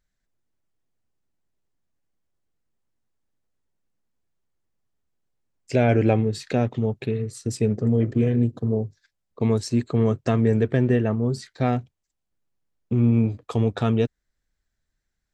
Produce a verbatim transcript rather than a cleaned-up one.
Claro, la música como que se siente muy bien y como, como sí, como también depende de la música, mm, como cambia.